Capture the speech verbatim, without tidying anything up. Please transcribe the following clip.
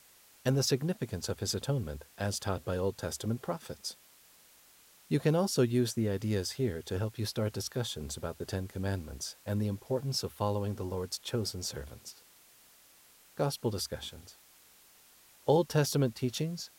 and the significance of his atonement as taught by Old Testament prophets. You can also use the ideas here to help you start discussions about the Ten Commandments and the importance of following the Lord's chosen servants. Gospel discussions. Old Testament teachings